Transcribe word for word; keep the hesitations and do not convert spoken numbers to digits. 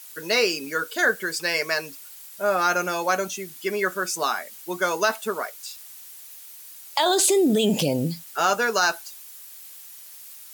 name, your character's name, and, oh, I don't know, why don't you give me your first line? We'll go left to right. Ellison Lincoln. Other left.